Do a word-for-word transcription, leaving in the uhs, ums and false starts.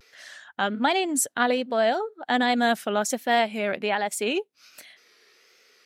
Um, my name's Ali Boyle, and I'm a philosopher here at the L S E.